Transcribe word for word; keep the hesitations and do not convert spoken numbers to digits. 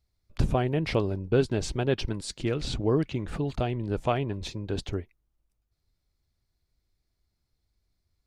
Financial and business management skills working full-time in the finance industry.